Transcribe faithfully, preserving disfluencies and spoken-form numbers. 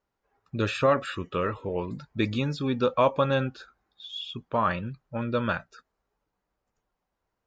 The sharpshooter hold begins with the opponent supine on the mat.